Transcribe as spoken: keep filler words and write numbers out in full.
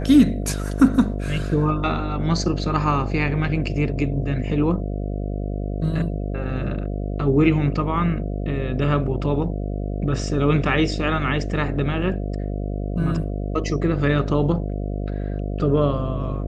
اكيد. ماشي. هو مصر بصراحة فيها أماكن كتير جدا حلوة. مم. آه، أولهم طبعا آه، دهب وطابة. بس لو أنت عايز فعلا عايز تريح دماغك ما مم. تخططش وكده، فهي طابة. طابة